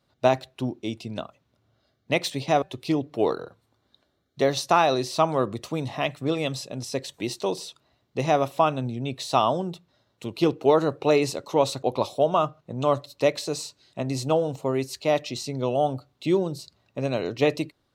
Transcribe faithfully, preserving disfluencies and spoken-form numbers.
back to eighty-nine. Next we have To Kill Porter. Their style is somewhere between Hank Williams and the Sex Pistols. They have a fun and unique sound. To Kill Porter plays across Oklahoma and North Texas and is known for its catchy sing-along tunes and energetic